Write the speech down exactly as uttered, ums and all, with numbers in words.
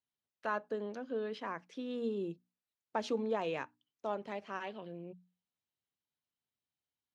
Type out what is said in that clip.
ตราตรึง ก็คือฉากที่ประชุมใหญ่อะ ตอนท้าย ๆ ของ